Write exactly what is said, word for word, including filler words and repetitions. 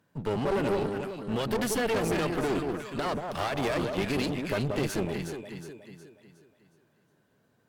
బొమ్మలను మొదటిసారి అమ్మినప్పుడు నా భార్య ఎగిరి గంతేసింది.